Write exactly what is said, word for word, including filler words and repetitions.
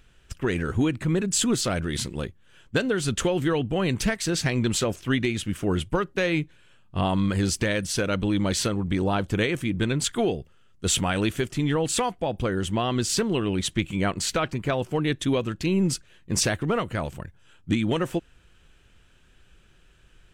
grader who had committed suicide recently. Then there's a twelve-year-old boy in Texas, hanged himself three days before his birthday. Um, his dad said, I believe my son would be alive today if he had been in school. The smiley fifteen-year-old softball player's mom is similarly speaking out in Stockton, California. Two other teens in Sacramento, California. The wonderful...